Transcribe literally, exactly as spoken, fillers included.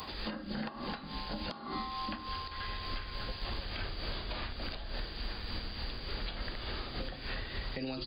And once